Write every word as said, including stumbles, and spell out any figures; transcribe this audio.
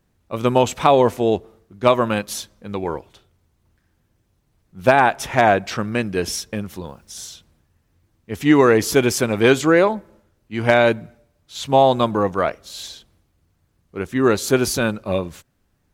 of the most powerful governments in the world. That had tremendous influence. If you were a citizen of Israel, you had a small number of rights. But if you were a citizen of